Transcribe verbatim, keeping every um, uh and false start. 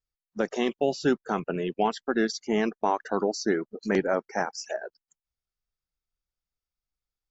The Campbell Soup Company once produced canned mock turtle soup made of calf's head.